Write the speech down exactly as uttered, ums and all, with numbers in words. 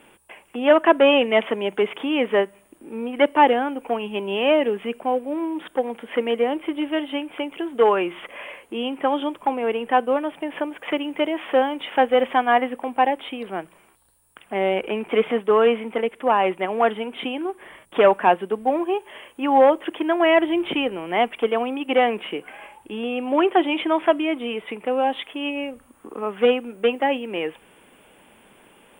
E eu acabei, nessa minha pesquisa, me deparando com engenheiros e com alguns pontos semelhantes e divergentes entre os dois. E então, junto com o meu orientador, nós pensamos que seria interessante fazer essa análise comparativa é, entre esses dois intelectuais, né? Um argentino, que é o caso do Bunge, e o outro que não é argentino, né? Porque ele é um imigrante. E muita gente não sabia disso, então eu acho que veio bem daí mesmo.